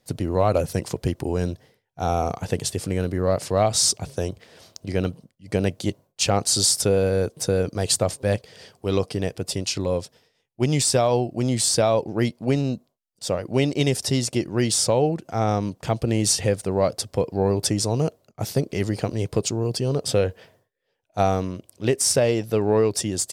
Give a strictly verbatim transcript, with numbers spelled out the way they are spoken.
to be right, I think, for people. And uh, I think it's definitely going to be right for us. I think you're going to you're going to get chances to to make stuff back. We're looking at potential of when you sell when you sell re, when sorry when N F Ts get resold, um, companies have the right to put royalties on it. I think every company puts a royalty on it. So um, let's say the royalty is